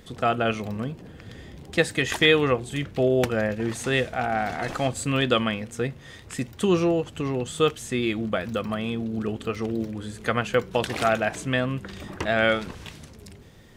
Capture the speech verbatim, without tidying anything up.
au travers de la journée. Qu'est-ce que je fais aujourd'hui pour euh, réussir à, à continuer demain, tu sais. C'est toujours, toujours ça, puis c'est, ou ben demain, ou l'autre jour, ou comment je fais pour passer au travers de la semaine. Euh,